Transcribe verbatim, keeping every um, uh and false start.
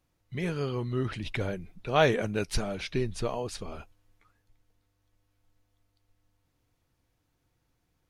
Mehrere Möglichkeiten, drei an der Zahl, stehen zur Auswahl.